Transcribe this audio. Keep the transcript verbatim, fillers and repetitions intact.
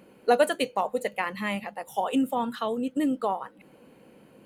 เราก็จะติดต่อผู้จัดการให้ค่ะแต่ขออินฟอร์มเขานิดนึงก่อน